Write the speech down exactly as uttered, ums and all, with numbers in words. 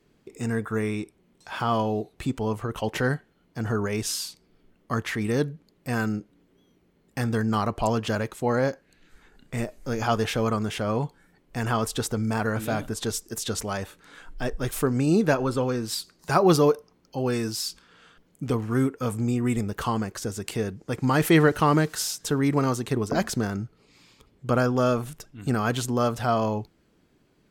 integrate how people of her culture and her race are treated, and and they're not apologetic for it, and, like how they show it on the show, and how it's just a matter of yeah. fact. It's just it's just life. I, like for me, that was always that was always the root of me reading the comics as a kid. Like my favorite comics to read when I was a kid was X-Men, but I loved, mm-hmm. you know, I just loved how